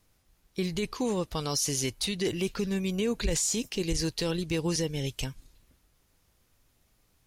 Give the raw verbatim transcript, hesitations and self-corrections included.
Il découvre pendant ses études l'économie néoclassique et les auteurs libéraux américains.